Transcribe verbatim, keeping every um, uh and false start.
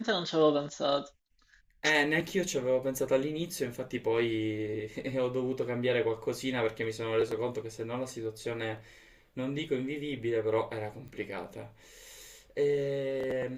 non ci avevo pensato. Eh, neanche io ci avevo pensato all'inizio, infatti poi ho dovuto cambiare qualcosina perché mi sono reso conto che se no la situazione, non dico invivibile, però era complicata. E